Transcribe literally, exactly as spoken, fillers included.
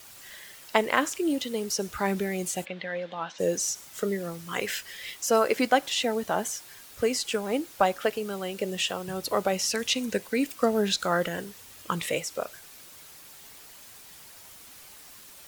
and asking you to name some primary and secondary losses from your own life. So if you'd like to share with us, please join by clicking the link in the show notes or by searching the Grief Growers Garden on Facebook.